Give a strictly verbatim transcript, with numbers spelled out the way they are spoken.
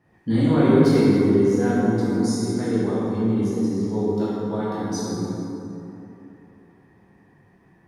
Naye wali oteeberezaawo nti omusirikale bw'akuyimiriza ekizibu obutakukwata misolo?